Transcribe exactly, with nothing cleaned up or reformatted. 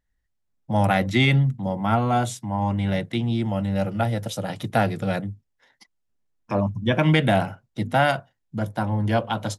Mau rajin, mau malas, mau nilai tinggi, mau nilai rendah ya terserah kita gitu kan. Kalau kerja kan beda. Kita bertanggung jawab atas